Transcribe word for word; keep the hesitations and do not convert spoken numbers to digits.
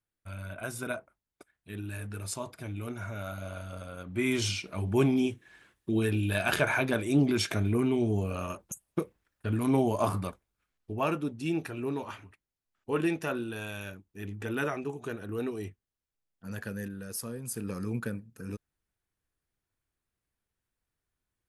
آه، ازرق. الدراسات كان لونها بيج او بني. والاخر حاجه الانجليش كان لونه كان لونه اخضر. وبرده الدين كان لونه احمر. قول لي انت ال- الجلاد عندكم كان الوانه ايه؟ انا كان الساينس العلوم كانت